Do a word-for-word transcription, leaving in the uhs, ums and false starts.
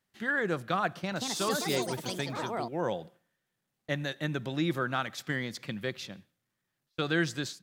Spirit of God can't, can't associate, associate with the things of the world, and the, and the believer not experience conviction. So there's this